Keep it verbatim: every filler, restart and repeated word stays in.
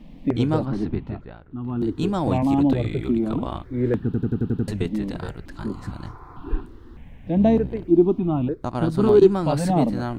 今が全てである。今を生きるというよりかは全てであるって感じですかね。だからその今が全てな